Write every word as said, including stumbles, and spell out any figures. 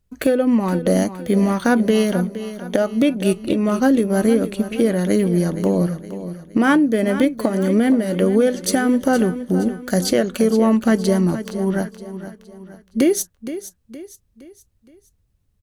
kelo moo dek pi mwaka abiro dok bigik i mwaka alip aryo ki pyera aryo wiye aboro. Man bene bikonyo me medo wel cam pa lupur kacel ki rwom pa jami apura. This, this, this, this, this.